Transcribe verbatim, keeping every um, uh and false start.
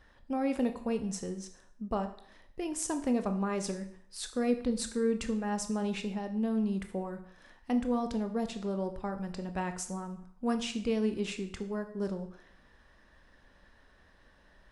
nor even acquaintances, but, being something of a miser, scraped and screwed to amass money she had no need for, and dwelt in a wretched little apartment in a back slum, whence she daily issued to work little